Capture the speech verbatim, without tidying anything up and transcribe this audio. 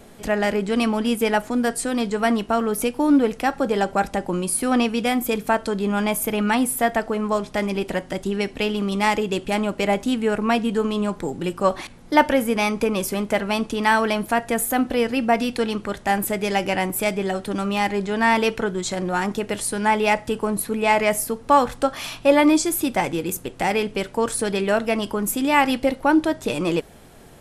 Tra la Regione Molise e la Fondazione Giovanni Paolo secondo, il capo della quarta commissione evidenzia il fatto di non essere mai stata coinvolta nelle trattative preliminari dei piani operativi ormai di dominio pubblico. La Presidente nei suoi interventi in aula infatti ha sempre ribadito l'importanza della garanzia dell'autonomia regionale, producendo anche personali atti consigliari a supporto, e la necessità di rispettare il percorso degli organi consiliari per quanto attiene le